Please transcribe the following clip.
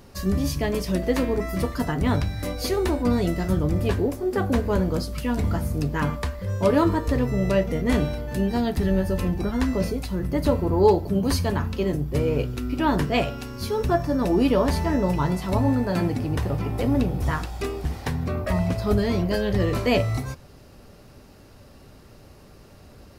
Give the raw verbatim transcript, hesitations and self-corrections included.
준비 시간이 절대적으로 부족하다면 쉬운 부분은 인강을 넘기고 혼자 공부하는 것이 필요한 것 같습니다. 어려운 파트를 공부할 때는 인강을 들으면서 공부를 하는 것이 절대적으로 공부 시간을 아끼는데 필요한데, 쉬운 파트는 오히려 시간을 너무 많이 잡아먹는다는 느낌이 들었기 때문입니다. 어, 저는 인강을 들을 때